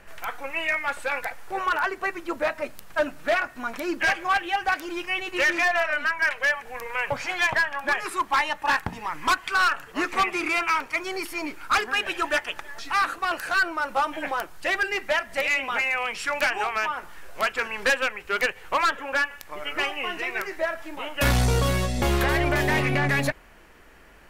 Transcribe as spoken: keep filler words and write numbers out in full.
Aku ni yang masangka. Kuman ali pai biju bekai. En werk man gei bet ngol yel dak iri ini di. Tegera nangang bem guluman. O singa kan ngai. Ini supaya prakti man. Matlar. Ni kom di renan kan ini sini. Ali pai biju bekai. Ahmal Khan man bambu man. Jebel ni werk jei man. Ni on shungan no man. Wacho min beza mi toger. O man tungan. Ini kan ini. Ini werk man. Kan kan kan kan.